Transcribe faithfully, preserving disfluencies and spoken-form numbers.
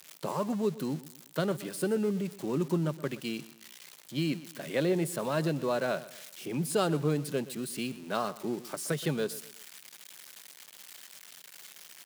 తాగుబోతు తన వ్యసనం నుండి కోలుకున్నప్పటికీ ఈ దయలేని సమాజం ద్వారా హింస అనుభవించడం చూసి నాకు అసహ్యం వేస్తుంది.